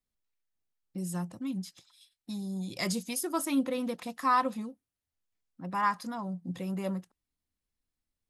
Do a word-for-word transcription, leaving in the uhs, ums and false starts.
Exatamente. E é difícil você empreender, porque é caro, viu? Não é barato não, empreender é muito